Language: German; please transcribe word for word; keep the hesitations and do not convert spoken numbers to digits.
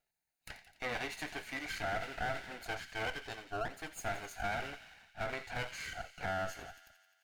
Er richtete viel Schaden an und zerstörte den Wohnsitz seines Herrn Hermitage Castle.